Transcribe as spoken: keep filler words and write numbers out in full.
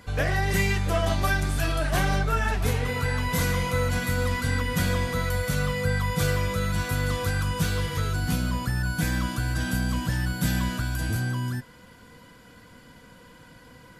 तेरी तो मंजिल है वही।